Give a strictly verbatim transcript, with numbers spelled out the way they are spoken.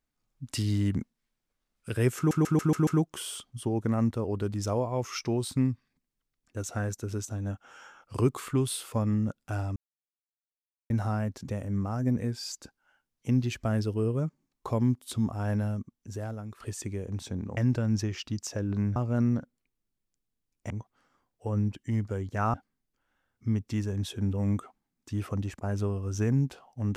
Die Reflux, sogenannte, oder die Saueraufstoßen. Das heißt, es ist ein Rückfluss von ähm, Inhalt, der im Magen ist, in die Speiseröhre, kommt zu einer sehr langfristigen Entzündung. Ändern sich die Zellen und über Jahre mit dieser Entzündung, die von die Speiseröhre sind und